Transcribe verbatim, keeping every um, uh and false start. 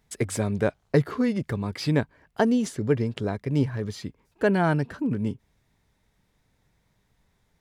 ꯑꯦꯛꯖꯥꯝꯗ ꯑꯩꯈꯣꯏꯒꯤ ꯀꯃꯥꯛꯁꯤꯅ ꯑꯅꯤꯁꯨꯕ ꯔꯦꯡꯛ ꯂꯥꯛꯀꯅꯤ ꯍꯥꯏꯕꯁꯤ ꯀꯅꯥꯅ ꯈꯪꯂꯨꯅꯤ?